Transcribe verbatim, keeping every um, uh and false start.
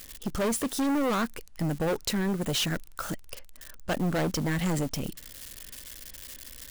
He placed the key in the lock, and the bolt turned with a sharp click. Button-Bright did not hesitate.